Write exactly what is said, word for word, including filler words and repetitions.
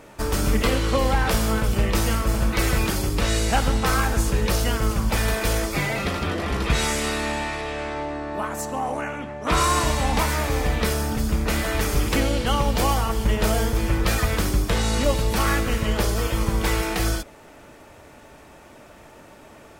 You didn't corral my vision, ever my decision. What's going wrong? You know what I'm doing. You'll find me kneeling.